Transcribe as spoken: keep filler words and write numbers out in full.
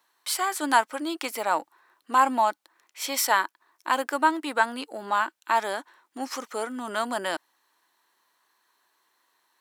फिसा जुनारफोरनि गेजेराव मार्मट, सेसा आरो गोबां बिबांनि अमा आरो मुफुरफोर नुनो मोनो।